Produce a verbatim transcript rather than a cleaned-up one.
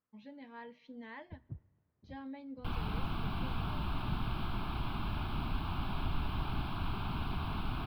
En générale finale, Jermaine Gonzalez et Chris Brown.